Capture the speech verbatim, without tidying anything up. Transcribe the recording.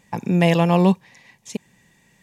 Meillä on ollut